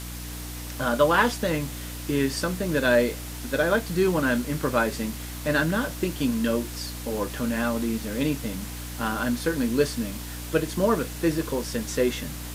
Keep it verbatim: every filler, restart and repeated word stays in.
Uh, the last thing is something that I that I like to do when I'm improvising, and I'm not thinking notes or tonalities or anything. Uh, I'm certainly listening, but it's more of a physical sensation.